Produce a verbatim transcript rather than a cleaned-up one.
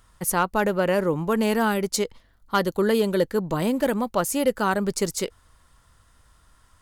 சாப்பாடு வர ரொம்ப நேரம் ஆயிடுச்சு, அதுக்குள்ள எங்களுக்கு பயங்கரமா பசி எடுக்க ஆரம்பிச்சிருச்சு.